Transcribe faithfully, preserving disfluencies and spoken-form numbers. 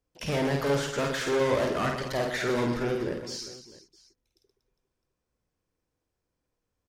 Mechanical, structural, and architectural improvements.